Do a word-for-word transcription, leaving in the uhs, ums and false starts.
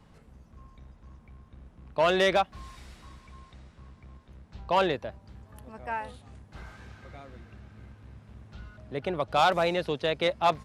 कौन लेगा? कौन लेता है? वकार। लेकिन वकार भाई ने सोचा है कि अब